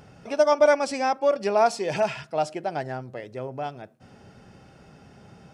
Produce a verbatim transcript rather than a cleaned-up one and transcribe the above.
Kita compare sama Singapura, jelas ya kelas kita nggak nyampe, jauh banget.